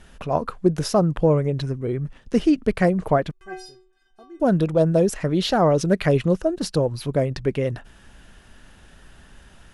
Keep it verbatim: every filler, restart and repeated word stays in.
Clock, with the sun pouring into the room, the heat became quite oppressive, and we wondered when those heavy showers and occasional thunderstorms were going to begin.